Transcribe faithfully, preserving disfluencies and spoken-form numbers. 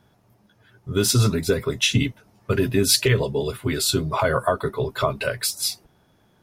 This isn't exactly cheap, but it is scalable if we assume hierarchical contexts.